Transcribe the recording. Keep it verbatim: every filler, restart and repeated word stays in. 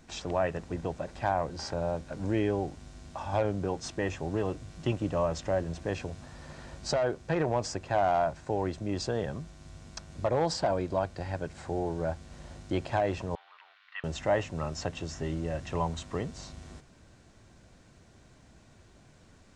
The way that we built that car was uh, a real home-built special, real dinky-die Australian special. So Peter wants the car for his museum, but also he'd like to have it for uh, the occasional demonstration runs, such as the uh, Geelong Sprints.